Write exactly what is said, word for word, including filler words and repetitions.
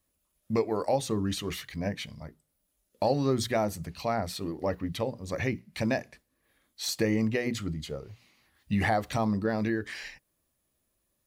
but we're also a resource for connection. Like all of those guys at the class, so like we told them, it was like, hey, connect, stay engaged with each other. You have common ground here.